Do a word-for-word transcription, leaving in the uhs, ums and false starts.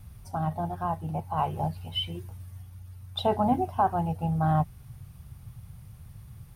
مردان قبیله فریاد کشید: چگونه میتوانید این مرد